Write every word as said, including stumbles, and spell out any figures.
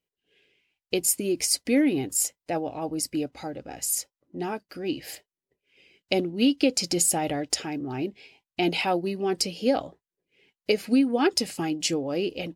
It's the experience that will always be a part of us, not grief. And we get to decide our timeline and how we want to heal. If we want to find joy and